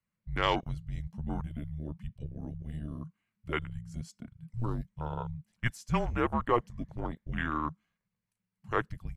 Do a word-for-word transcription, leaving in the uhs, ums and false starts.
now it was being promoted and more people were aware that it existed. Right. Um, it still never got to the point where practically